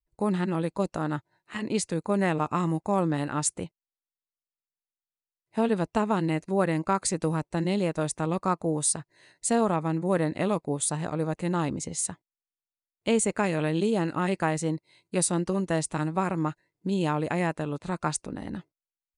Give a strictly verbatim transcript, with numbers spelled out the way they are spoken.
Kun hän oli kotona, hän istui koneella aamu kolmeen asti. He olivat tavanneet vuoden kaksituhattaneljätoista lokakuussa, seuraavan vuoden elokuussa he olivat jo naimisissa. Ei se kai ole liian aikaisin, jos on tunteestaan varma, Mia oli ajatellut rakastuneena.